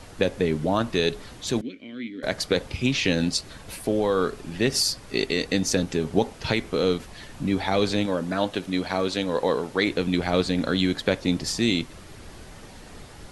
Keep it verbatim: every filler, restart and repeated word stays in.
that they wanted. So what are your expectations for this I- incentive? What type of new housing or amount of new housing or, or rate of new housing are you expecting to see?